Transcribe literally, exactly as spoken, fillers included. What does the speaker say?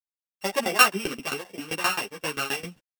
เขาก็มองว่าที่เหมือนกันก็คงไม่ได้เข้าใจไหม